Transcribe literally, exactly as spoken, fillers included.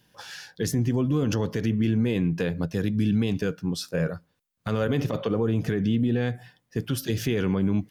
Resident Evil due è un gioco terribilmente, ma terribilmente d'atmosfera. Hanno veramente fatto un lavoro incredibile. Se tu stai fermo in un